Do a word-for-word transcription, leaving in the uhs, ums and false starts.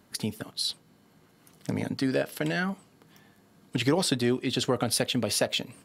sixteenth notes. Let me undo that for now. What you could also do is just work on section by section.